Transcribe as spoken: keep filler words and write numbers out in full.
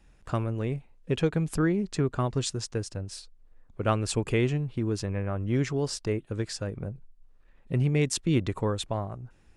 Commonly, it took him three to accomplish this distance, but on this occasion he was in an unusual state of excitement, and he made speed to correspond.